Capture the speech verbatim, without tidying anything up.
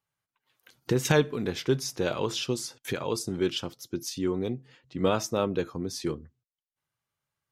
Deshalb unterstützt der Ausschuss für Außenwirtschaftsbeziehungen die Maßnahmen der Kommission.